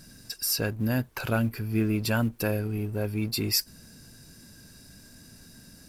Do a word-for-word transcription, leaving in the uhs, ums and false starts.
Sed ne trankviliĝante li leviĝis.